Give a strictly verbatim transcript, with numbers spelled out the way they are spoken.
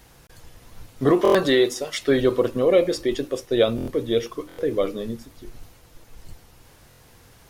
Группа надеется, что ее партнеры обеспечат постоянную поддержку этой важной инициативы.